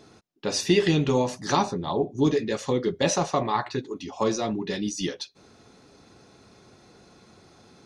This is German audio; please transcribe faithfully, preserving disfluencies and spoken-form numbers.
Das Feriendorf Grafenau wurde in der Folge besser vermarktet und die Häuser modernisiert.